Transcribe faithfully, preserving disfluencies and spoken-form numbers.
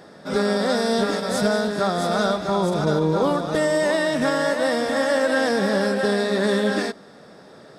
सदा मोटे हरे